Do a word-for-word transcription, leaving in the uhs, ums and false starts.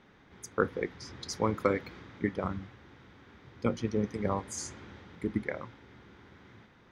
It's perfect. Just one click, you're done. Don't change anything else. Good to go.